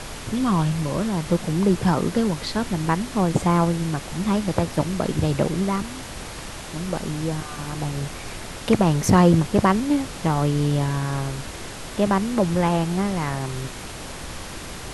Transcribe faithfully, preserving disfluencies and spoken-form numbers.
Đúng rồi, bữa là tôi cũng đi thử cái workshop làm bánh thôi sao, nhưng mà cũng thấy người ta chuẩn bị đầy đủ lắm. Chuẩn bị à, bàn cái bàn xoay một cái bánh á, rồi à, cái bánh bông lan á là